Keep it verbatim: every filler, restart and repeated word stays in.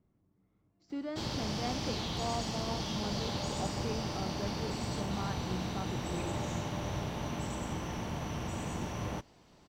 Students can then take four more modules to obtain a graduate diploma in public relations.